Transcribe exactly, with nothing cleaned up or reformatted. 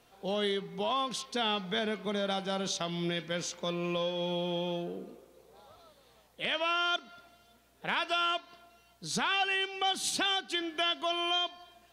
ওই বক্সটা বের করে রাজার সামনে পেশ করলো। এবার রাজা জালিম বাদশা চিন্তা করল